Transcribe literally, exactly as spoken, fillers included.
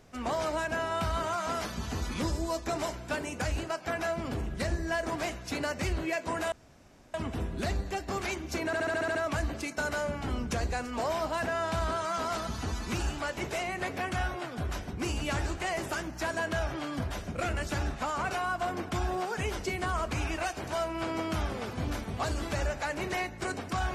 మోహన నువ్వు ఒక మొక్కని దైవ కణం ఎల్లరూ మెచ్చిన దివ్య గుణం లెక్కకు మించిన మంచితనం జగన్మోహన నీ మది తేనె కణం నీ అడుగే సంచలనం రణశంఖారావం పూరించిన వీరత్వం అలు పెరగని నేతృత్వం